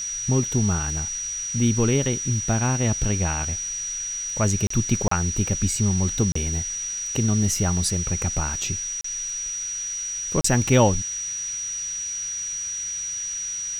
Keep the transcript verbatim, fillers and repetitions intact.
molto umana, di volere imparare a pregare, quasi che tutti quanti capissimo molto bene che non ne siamo sempre capaci. Forse anche oggi